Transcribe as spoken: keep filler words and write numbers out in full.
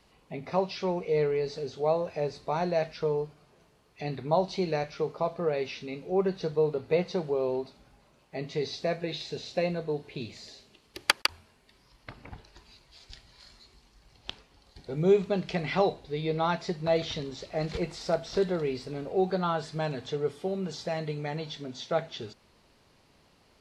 and cultural areas, as well as bilateral and multilateral cooperation in order to build a better world and to establish sustainable peace. The movement can help the United Nations and its subsidiaries in an organized manner to reform the standing management structures